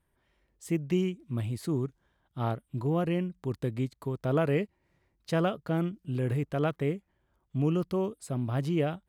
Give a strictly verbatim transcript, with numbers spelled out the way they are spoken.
ᱥᱤᱫᱫᱤ, ᱢᱚᱦᱤᱥᱩᱨ ᱟᱨ ᱜᱳᱣᱟ ᱨᱮᱱ ᱯᱚᱨᱛᱩᱜᱤᱡᱽ ᱠᱚ ᱛᱟᱞᱟᱨᱮ ᱪᱟᱞᱟᱜ ᱠᱟᱱ ᱞᱟᱹᱲᱦᱟᱹᱭ ᱛᱟᱞᱟᱛᱮ ᱢᱩᱞᱚᱛᱚ ᱥᱚᱢᱵᱷᱟᱡᱤᱭᱟᱜ